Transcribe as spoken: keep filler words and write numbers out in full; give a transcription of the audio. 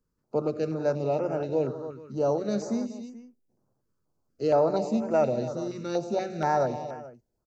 por lo que le anularon el gol. Y aún así, y aún así, claro, ahí sí no decían nada.